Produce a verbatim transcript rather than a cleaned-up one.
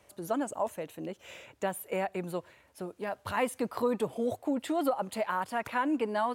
Besonders auffällt, finde ich, dass er eben so, so ja, preisgekrönte Hochkultur so am Theater kann, genau